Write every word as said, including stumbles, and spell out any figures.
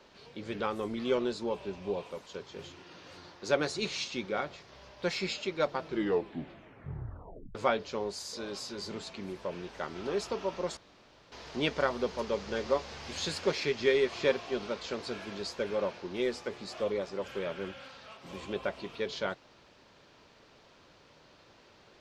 i wydano miliony złotych w błoto przecież. Zamiast ich ścigać, to się ściga patriotów. Walczą z, z, z ruskimi pomnikami. No jest to po prostu nieprawdopodobnego i wszystko się dzieje w sierpniu dwa tysiące dwudziestego roku. Nie jest to historia z roku, ja wiem, byśmy takie pierwsze